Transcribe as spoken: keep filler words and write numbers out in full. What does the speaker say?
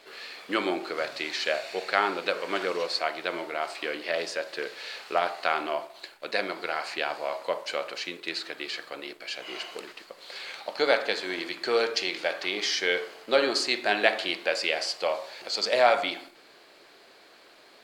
nyomonkövetése okán, a magyarországi demográfiai helyzet láttán a, a demográfiával kapcsolatos intézkedések, a népesedéspolitika. A következő évi költségvetés nagyon szépen leképezi ezt, a, ezt az elvi